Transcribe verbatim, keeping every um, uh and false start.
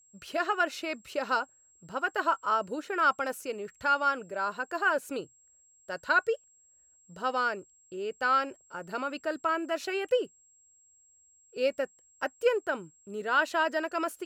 ह्यः वर्षेभ्यः भवतः आभूषणापणस्य निष्ठावान् ग्राहकः अस्मि, तथापि भवान् एतान् अधमविकल्पान् दर्शयति? एतत् अत्यन्तं निराशाजनकम् अस्ति।